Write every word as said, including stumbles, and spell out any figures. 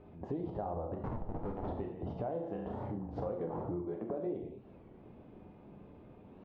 In Sicht, aber mit Geschwindigkeit sind Flugzeuge Vögeln überlegen.